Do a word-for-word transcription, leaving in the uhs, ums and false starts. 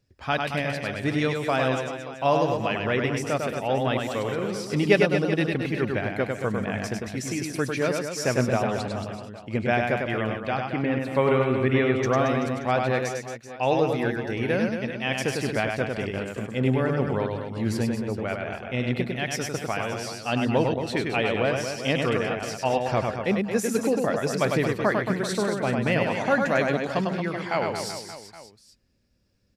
podcast, my video files, all of my writing stuff, and all my photos. And you get unlimited computer backup from Macs and P Cs for just seven dollars a month. You can back up your own documents, photos, videos, drawings, projects, all of your data, and access your backed up data from anywhere in the world using the web app. And you can access the files on your mobile too. iOS, Android apps, all covered. And this is the cool part. This is my favorite part. You can restore it by mail. A hard drive will come to your house